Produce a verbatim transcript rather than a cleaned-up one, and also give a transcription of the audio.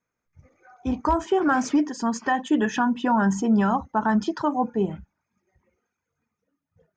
Il confirme ensuite son statut de champion en senior par un titre européen.